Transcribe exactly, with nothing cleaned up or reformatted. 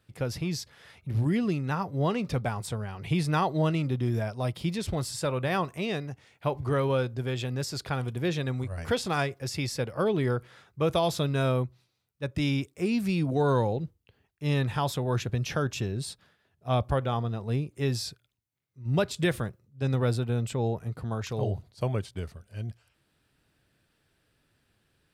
because he's really not wanting to bounce around. He's not wanting to do that. Like, he just wants to settle down and help grow a division. This is kind of a division. And we, right. Chris and I, as he said earlier, both also know that the A V world in house of worship, in churches uh, predominantly, is much different than the residential and commercial. Oh, so much different. And